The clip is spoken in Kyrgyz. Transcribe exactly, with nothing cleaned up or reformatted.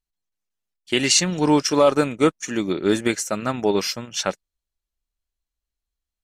Келишим куруучулардын көпчүлүгү Өзбекстандан болушун шарт.